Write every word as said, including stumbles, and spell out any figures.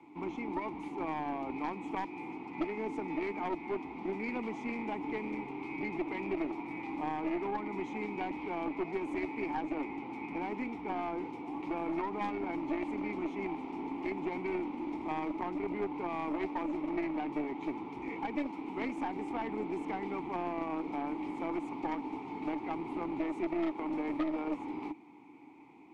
Machine works uh, non-stop, giving us some great output. You need a machine that can be dependable. Uh, you don't want a machine that uh, could be a safety hazard. And I think uh, the Lonal and J C B machines in general uh, contribute uh, very positively in that direction. I think very satisfied with this kind of uh, uh, service support that comes from J C B, from their dealers.